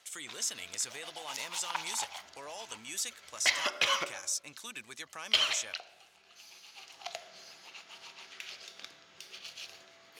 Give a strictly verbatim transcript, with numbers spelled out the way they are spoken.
Free listening is available on Amazon Music or all the music plus top podcasts included with your Prime membership.